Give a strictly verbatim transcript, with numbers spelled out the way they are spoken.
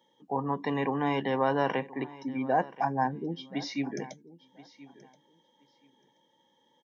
o no tener una elevada reflectividad a la luz visible.